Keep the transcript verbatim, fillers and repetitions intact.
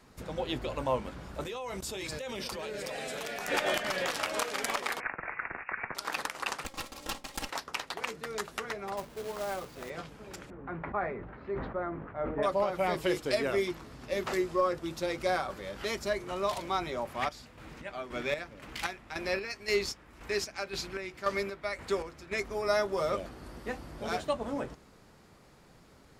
and what you've got at the moment. And the R M Ts demonstrate this. We're doing three and a half, four hours here and paid six pound, uh, yeah, five pound fifty every yeah. every ride we take out of here. They're taking a lot of money off us yep. over there, and and they're letting these this Addison Lee come in the back door to nick all our work. Yeah, yeah. Well, uh, we'll stop them, haven't we?